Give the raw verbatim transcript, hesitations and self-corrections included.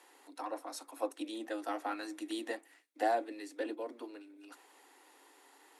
وتعرف على ثقافات جديدة وتعرف على ناس جديدة. ده بالنسبة لي برضو من